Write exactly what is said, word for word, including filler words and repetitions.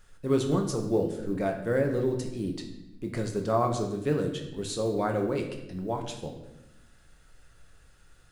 There was once a wolf who got very little to eat because the dogs of the village were so wide awake and watchful.